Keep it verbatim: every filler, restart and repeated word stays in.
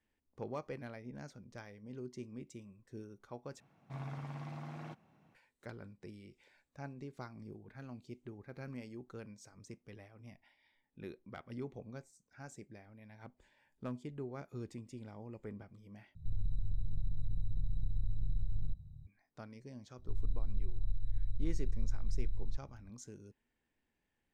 ผมว่าเป็นอะไรที่น่าสนใจไม่รู้จริงไม่จริงคือเขาก็การันตีท่านที่ฟังอยู่ท่านลองคิดดูถ้าท่านมีอายุเกินสามสิบไปแล้วเนี่ยหรือแบบอายุผมก็ห้าสิบแล้วเนี่ยนะครับลองคิดดูว่าเออจริงๆแล้วเราเป็นแบบนี้ไหมตอนนี้ก็ยังชอบดูฟุตบอลอยู่ ยี่สิบถึงสามสิบ ผมชอบอ่านหนังสือ